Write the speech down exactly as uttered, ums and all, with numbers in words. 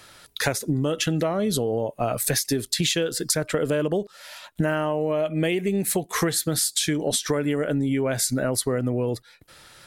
custom merchandise or uh, festive T-shirts, et cetera available. Now, uh, mailing for Christmas to Australia and the U S and elsewhere in the world